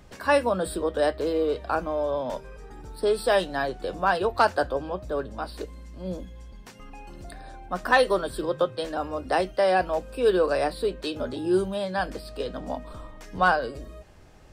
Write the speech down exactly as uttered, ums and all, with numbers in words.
介護の仕事やって、あの、正社員になれて、まあ良かったと思っております。うん。まあ、介護の仕事っていうのはもう大体あの、お給料が安いっていうので有名なんですけれども、まあ、